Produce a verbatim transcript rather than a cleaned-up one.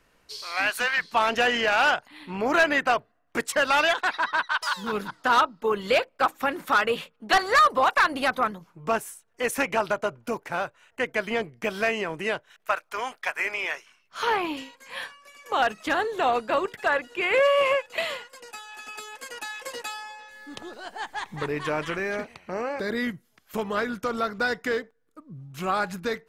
वैसे भी पांजा ही है, मुरे नहीं था पिछे ला लिया। मुर्दा बोले कफन फाड़े, गल्लां बहुत आंदियां तुहानू। बस इसे गल दा तां दुख है कि गल्लियां गल्लां ही आउंदियां, पर तू कदे नहीं आई। हाय मर जा लॉग आउट करके। बड़े जाजड़े हैं। तेरी फमाइल तो लगता है कि राज दे